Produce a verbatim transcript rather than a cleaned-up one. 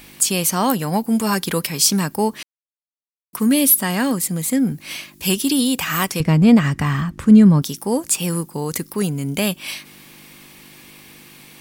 지에서 영어 공부하기로 결심하고 구매했어요. 웃음 웃음. 백 일이 다 돼가는 아가 분유 먹이고 재우고 듣고 있는데